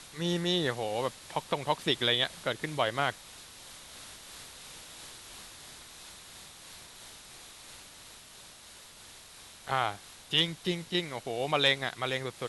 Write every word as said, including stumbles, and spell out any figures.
มีมีโหแบบท็อกตรงท็อกซิกอะไรเงี้ยเกิดขึ้นบ่อยมากอ่าจริงจริงจริงโอ้โหมะเร็งอ่ะมะเร็งสุด